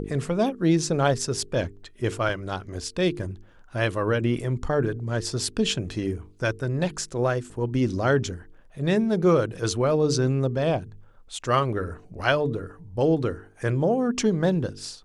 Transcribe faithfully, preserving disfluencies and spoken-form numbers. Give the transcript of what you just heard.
And for that reason I suspect, if I am not mistaken, I have already imparted my suspicion to you that the next life will be larger, and in the good as well as in the bad, stronger, wilder, bolder, and more tremendous.